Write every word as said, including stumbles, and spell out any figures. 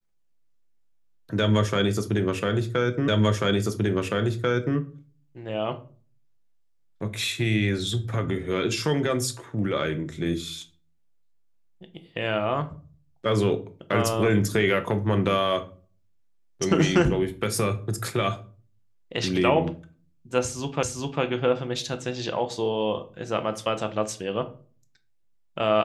Dann wahrscheinlich das mit den Wahrscheinlichkeiten. Dann wahrscheinlich das mit den Wahrscheinlichkeiten. Ja. Okay, super Gehör. Ist schon ganz cool eigentlich. Ja. Also, als Ähm, Brillenträger kommt man da irgendwie, glaube ich, besser mit klar im ich glaube, Leben. dass super, super Gehör für mich tatsächlich auch so, ich sag mal, zweiter Platz wäre. Äh,